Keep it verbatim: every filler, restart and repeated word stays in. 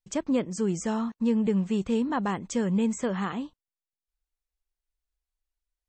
Chấp nhận rủi ro, nhưng đừng vì thế mà bạn trở nên sợ hãi.